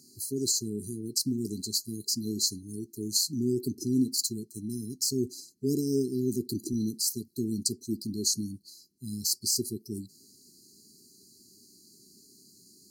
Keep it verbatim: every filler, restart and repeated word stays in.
before the show how it's more than just vaccination, right? There's more components to it than that. So what are all the components that go into preconditioning uh, specifically?